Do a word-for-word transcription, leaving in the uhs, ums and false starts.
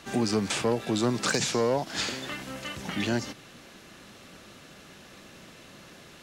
aux hommes forts, aux hommes très forts, bien